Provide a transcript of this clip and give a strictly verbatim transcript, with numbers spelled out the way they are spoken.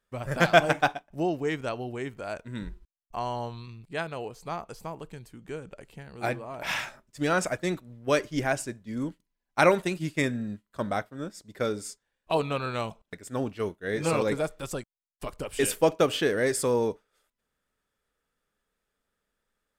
But that, like, we'll waive that. We'll waive that. Mm-hmm. Um, yeah, no, it's not. It's not looking too good. I can't really I, lie. To be honest, I think what he has to do. I don't think he can come back from this because. Oh no no no! Like it's no joke, right? No, so no, like that's that's like fucked up shit. It's fucked up shit, right? So.